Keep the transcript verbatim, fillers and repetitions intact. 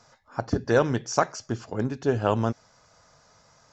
Hatte der mit Sachs befreundete Hermann